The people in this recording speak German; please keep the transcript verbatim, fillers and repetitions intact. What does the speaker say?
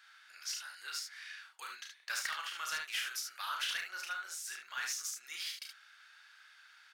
des Landes. Und das kann man schon mal sagen, die schönsten Bahnstrecken des Landes sind meistens nicht